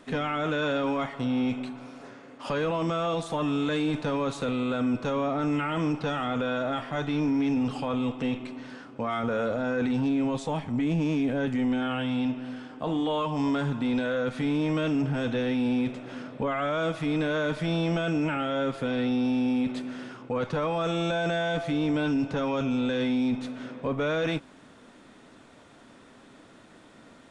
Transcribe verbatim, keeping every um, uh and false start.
على وحيك خير ما صليت وسلمت وأنعمت على أحد من خلقك وعلى آله وصحبه أجمعين. اللهم اهدنا فيمن هديت وعافنا فيمن عافيت وتولنا فيمن توليت وبارك